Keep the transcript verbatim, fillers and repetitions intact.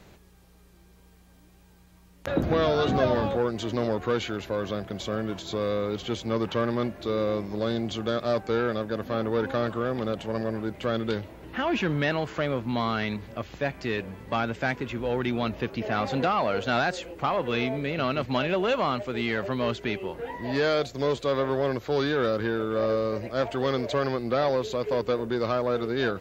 Well, there's no more importance. There's no more pressure as far as I'm concerned. It's uh, it's just another tournament. Uh, the lanes are down, out there, and I've got to find a way to conquer them, and that's what I'm going to be trying to do. How is your mental frame of mind affected by the fact that you've already won fifty thousand dollars? Now, that's probably, you know, enough money to live on for the year for most people. Yeah, it's the most I've ever won in a full year out here. Uh, after winning the tournament in Dallas, I thought that would be the highlight of the year.